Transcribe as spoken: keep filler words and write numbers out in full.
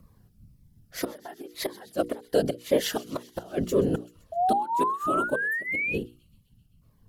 সর্বাধিক সাহায্যপ্রাপ্ত দেশের সম্মান পাওয়ার জন্য তোড়জোড় শুরু করেছে দিল্লি।